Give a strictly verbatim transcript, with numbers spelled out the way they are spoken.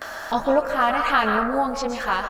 อ๋อคุณลูกค้าได้ทานมะม่วงใช่ไหมคะ